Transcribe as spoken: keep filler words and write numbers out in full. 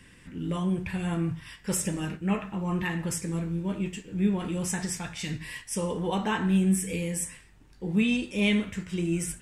long-term customer, not a one-time customer. We want you to, we want your satisfaction. So what that means is we aim to please